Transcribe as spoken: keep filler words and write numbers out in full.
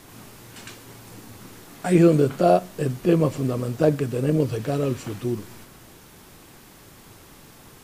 Ahí es donde está el tema fundamental que tenemos de cara al futuro.